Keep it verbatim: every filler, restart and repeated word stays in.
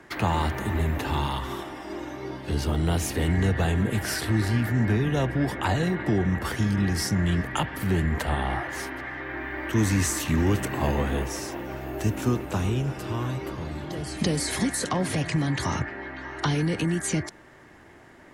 Start in den Tag. Besonders wenn du beim exklusiven Bilderbuch-Album Pre-Listening abwinterst. Du siehst gut aus. Das wird dein Tag heute. Das Fritz Aufweck-Mantra. Eine Initiative.